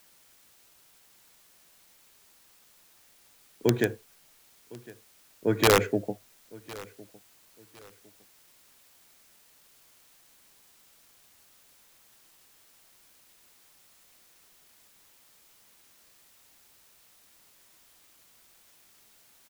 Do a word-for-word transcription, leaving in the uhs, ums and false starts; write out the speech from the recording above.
OK. OK. OK, ouais, je comprends. OK, ouais, je comprends. OK, ouais, je comprends.